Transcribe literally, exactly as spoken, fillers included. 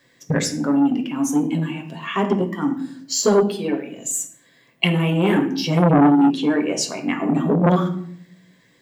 person going into counseling, and I have had to become so curious. And I am genuinely curious right now. Now,